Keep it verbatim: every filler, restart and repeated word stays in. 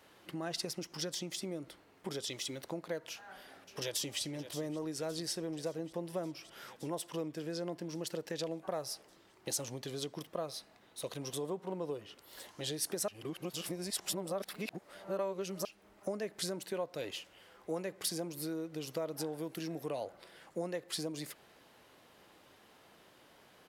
mais tivéssemos projetos de investimento, projetos de investimento concretos, projetos de investimento bem analisados e sabemos exatamente para onde vamos. O nosso problema muitas vezes é não termos uma estratégia a longo prazo, pensamos muitas vezes a curto prazo, só queremos resolver o problema dois. Mas se pensarmos, onde é que precisamos ter hotéis? Onde é que precisamos de, de ajudar a desenvolver o turismo rural? Onde é que precisamos de